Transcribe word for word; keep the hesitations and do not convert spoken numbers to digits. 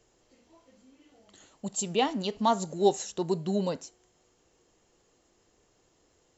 у тебя нет мозгов чтобы думать